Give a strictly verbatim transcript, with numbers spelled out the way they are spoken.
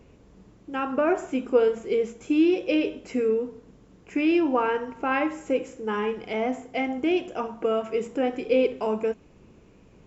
number sequence is T eight two three one five six nine S and date of birth is twenty eight August